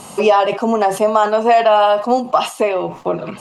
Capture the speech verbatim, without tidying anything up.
viajar como una semana, o sea, era como un paseo por